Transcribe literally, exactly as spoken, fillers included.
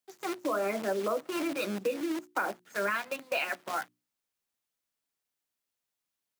Most employers are located in business parks surrounding the airport.